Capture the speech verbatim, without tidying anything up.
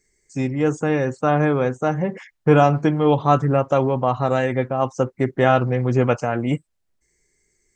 Serious है, ऐसा है वैसा है। फिर अंतिम में वो हाथ हिलाता हुआ बाहर आएगा कि आप सबके प्यार ने मुझे बचा लिए।